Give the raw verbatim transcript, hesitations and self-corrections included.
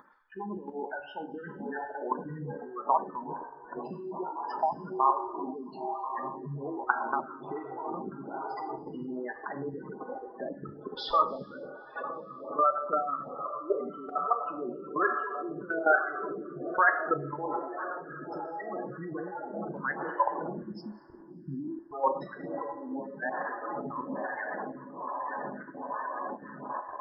中途还受兵国家火军的造成新疆长达数日有晚上学房子的你还没有在设的but when you actually work in the practice course you went to Microsoft you will